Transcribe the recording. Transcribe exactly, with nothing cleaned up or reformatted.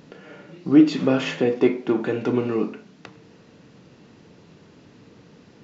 Which Bus should I Take to Cantonment Road